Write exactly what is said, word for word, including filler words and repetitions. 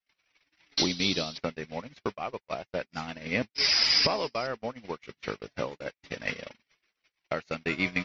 We meet on Sunday mornings for Bible class at nine a m, followed by our morning worship service held at ten a m Our Sunday evening